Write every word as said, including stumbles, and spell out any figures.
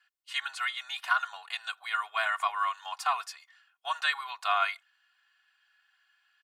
Humans are a unique animal in that we are aware of our own mortality. One day we will die.